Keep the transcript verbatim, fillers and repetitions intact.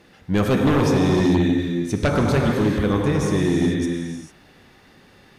Mais en fait, non, c'est, c'est pas comme ça qu'il faut les présenter. C'est,